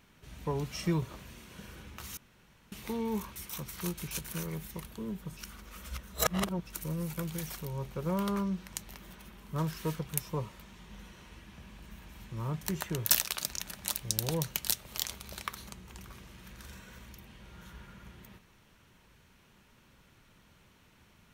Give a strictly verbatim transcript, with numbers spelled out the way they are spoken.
Получил посылку, сейчас мы ее распакуем. Что нам пришло? Та-дам! Нам что-то пришло. Надписью. О!